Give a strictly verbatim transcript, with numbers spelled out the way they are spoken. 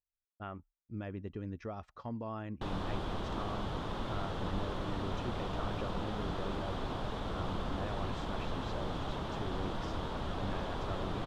Um, maybe they're doing the draft combine in eight months' time, uh, and then they're going to do a two K time jump, and then they'll go, um, and they don't want to smash themselves just for two weeks, and that's how they get